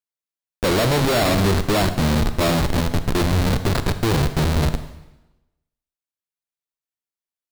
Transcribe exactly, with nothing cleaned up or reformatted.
The level ground was blackened by